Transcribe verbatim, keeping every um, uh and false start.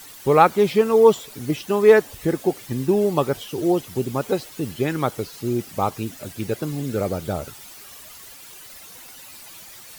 پُلاکیشن اوس وشنویت فرقُک ہندو مگر سُہ اوس بدھ متس تہٕ جین متس سۭتۍ باقی عقیدتن ہُنٛد روادار۔